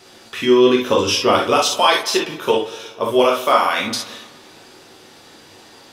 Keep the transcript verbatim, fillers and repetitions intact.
purely cause a strike. But that's quite typical of what I find